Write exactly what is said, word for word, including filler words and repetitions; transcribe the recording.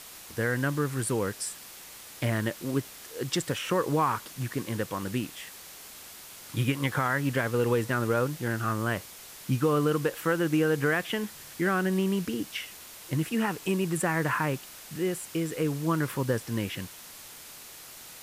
There are a number of resorts, and with just a short walk, you can end up on the beach. You get in your car, you drive a little ways down the road, you're in Honolulu. You go a little bit further the other direction, you're on Anini Beach. And if you have any desire to hike, this is a wonderful destination.